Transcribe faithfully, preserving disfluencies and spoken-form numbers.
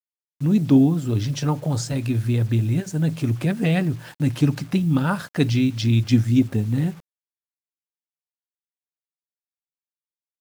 No idoso, a gente não consegue ver a beleza naquilo que é velho, naquilo que tem marca de, de, de vida, né?